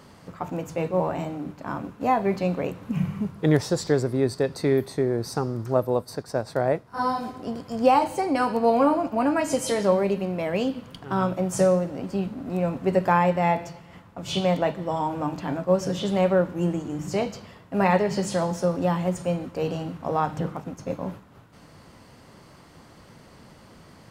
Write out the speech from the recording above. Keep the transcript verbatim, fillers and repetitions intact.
Coffee Meets Bagel, and um, yeah, we're doing great. And your sisters have used it too to some level of success, right? Um, yes and no. But one of, one of my sisters has already been married, um, and so you, you know, with a guy that she met like long, long time ago, so she's never really used it. And my other sister also, yeah, has been dating a lot through Coffee Meets Bagel.